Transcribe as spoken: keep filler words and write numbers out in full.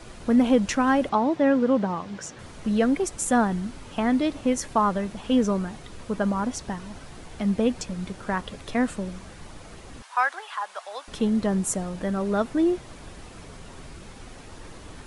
When they had tried all their little dogs, the youngest son handed his father the hazelnut with a modest bow, and begged him to crack it carefully. Hardly had the old king done so than a lovely